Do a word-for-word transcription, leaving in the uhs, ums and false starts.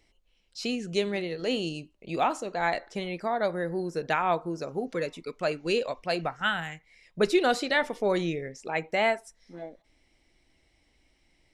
she's getting ready to leave. You also got Kennedy Carter over here, who's a dog, who's a hooper that you could play with or play behind. But, you know, she there for four years. Like, that's... Right.